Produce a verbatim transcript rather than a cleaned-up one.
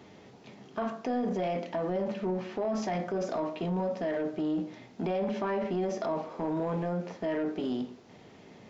After that, I went through four cycles of chemotherapy, then five years of hormonal therapy.